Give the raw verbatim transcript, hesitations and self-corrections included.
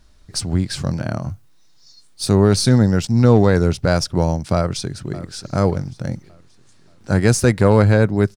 six weeks from now. So we're assuming there's no way there's basketball in five or six weeks. I wouldn't think. I guess they go ahead with